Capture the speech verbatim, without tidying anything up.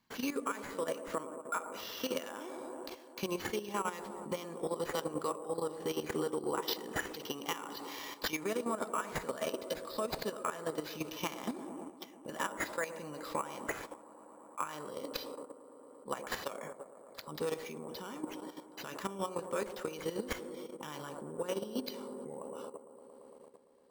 If you isolate from up here, can you see how I've then all of a sudden got all of these little lashes sticking out? So you really want to isolate as close to the eyelid as you can without scraping the client's eyelid, like so. I'll do it a few more times. So I come along with both tweezers and I like wade,